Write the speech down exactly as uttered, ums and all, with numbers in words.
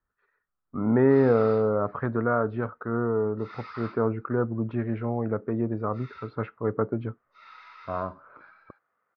Mais euh, après, de là à dire que euh, le propriétaire du club ou le dirigeant, il a payé des arbitres, ça, je pourrais pas te dire. Ah.